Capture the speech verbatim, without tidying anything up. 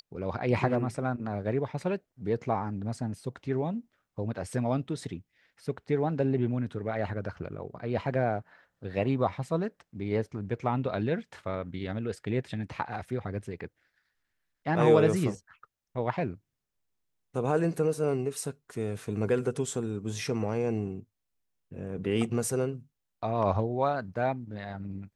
ولو اي حاجه امم مثلا غريبه حصلت بيطلع عند مثلا السوك تير واحد. هو متقسمه واحد اتنين تلاته. السوك تير واحد ده اللي بيمونيتور بقى اي حاجه داخله. لو اي حاجه غريبه حصلت بيطلع, بيطلع عنده اليرت، فبيعمل له اسكليت عشان يتحقق فيه وحاجات زي كده. يعني هو ايوه ايوه فاهم. لذيذ، هو حلو. طب هل انت مثلا نفسك في المجال ده توصل لبوزيشن معين، آه، بعيد مثلا؟ اه هو ده ب- يعني